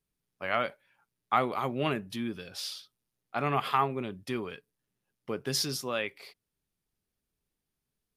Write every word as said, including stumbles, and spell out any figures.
Like I, I, I want to do this. I don't know how I'm gonna do it, but this is like,